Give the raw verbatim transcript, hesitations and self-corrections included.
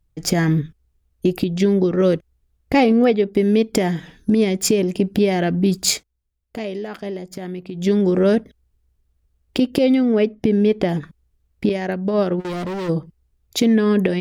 cham. I Kijungu Road. Ka ing'wejo pi mita mia achiel gi piero abich. Ka iloke Lacham i Kijungu Road. Kikenyo ng'wech pi mita piero aboro wi ariyo. Chinodo